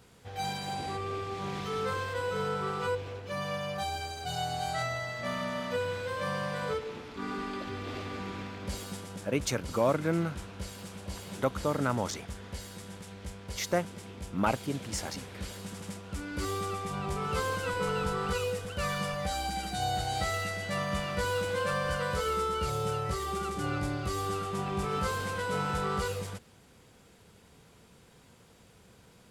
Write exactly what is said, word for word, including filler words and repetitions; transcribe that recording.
Richard Gordon, Doktor na moři. Čte Martin Písařík.